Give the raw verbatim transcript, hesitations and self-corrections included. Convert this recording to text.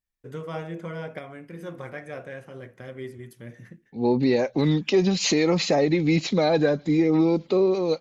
तो बाजी थोड़ा कमेंट्री से भटक जाता है ऐसा लगता है बीच बीच में। वो भी है, उनके जो शेर व शायरी बीच में आ जाती है वो तो